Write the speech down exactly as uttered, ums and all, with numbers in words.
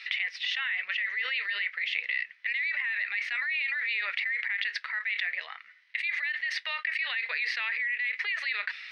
the chance to shine, which I really, really appreciated. And there you have it, my summary and review of Terry Pratchett's Carpe Jugulum. If you've read this book, if you like what you saw here today, please leave a